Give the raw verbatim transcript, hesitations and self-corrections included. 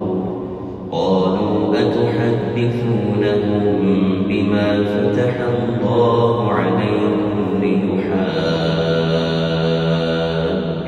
قالوا أتحدثونهم بما فتح الله عليكم ليحاجوكم